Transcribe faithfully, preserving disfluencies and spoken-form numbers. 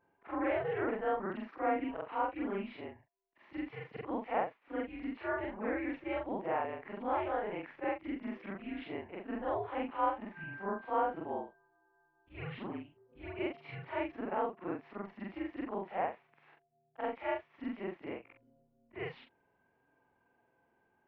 Parameter number describing a population. Statistical tests let you determine where your sample data could lie on an expected distribution if the null hypotheses were plausible. Usually, you get two types of outputs from statistical tests. A test statistic. This